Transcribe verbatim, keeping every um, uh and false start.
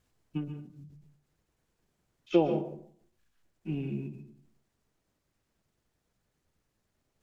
嗯，重，嗯，